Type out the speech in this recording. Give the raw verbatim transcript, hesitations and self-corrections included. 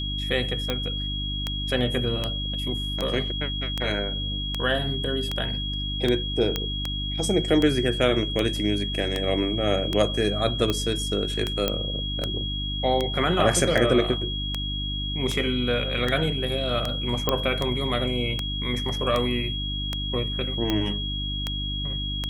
مش فاكر صدق. ثانية كده أشوف. على فكرة آه، رامبيري سباند. كانت آه، حاسس ان كرامبرز دي كانت فعلا كواليتي ميوزك يعني، رغم ان أنا الوقت عدى بس لسه شايفها حلوة. وكمان على على عكس الحاجات اللي فكرة كنت. مش ال- الأغاني اللي هي المشهورة بتاعتهم، ليهم أغاني مش مشهورة أوي. كويس، حلو. مم.